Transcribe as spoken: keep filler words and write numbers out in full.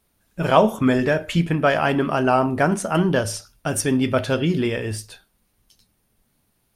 Rauchmelder piepen bei einem Alarm ganz anders, als wenn die Batterie leer ist.